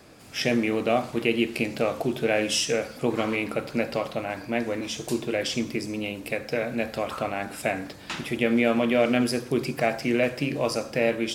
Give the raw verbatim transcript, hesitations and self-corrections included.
Semmi oda, hogy egyébként a kulturális programjainkat ne tartanánk meg, vagyis a kulturális intézményeinket ne tartanánk fent. Úgyhogy ami a magyar nemzetpolitikát illeti, az a terv és